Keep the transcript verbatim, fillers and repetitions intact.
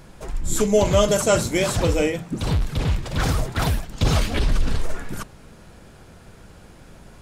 Summonando essas vespas aí.